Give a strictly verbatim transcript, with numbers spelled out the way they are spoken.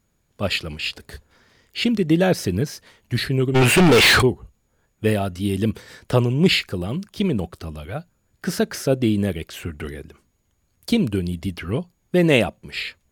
başlamıştık. Şimdi dilerseniz düşünürümüzü meşhur veya diyelim tanınmış kılan kimi noktalara kısa kısa değinerek sürdürelim. Kim Denis Diderot ve ne yapmış?